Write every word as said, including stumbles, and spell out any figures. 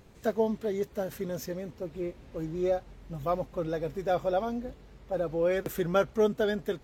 esta compra y este financiamiento que hoy día nos vamos con la cartita bajo la manga para poder firmar prontamente el